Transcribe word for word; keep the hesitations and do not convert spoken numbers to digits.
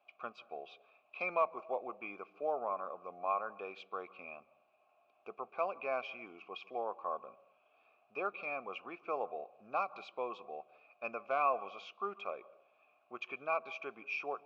principles, came up with what would be the forerunner of the modern-day spray can. The propellant gas used was fluorocarbon. Their can was refillable, not disposable, and the valve was a screw type, which could not distribute short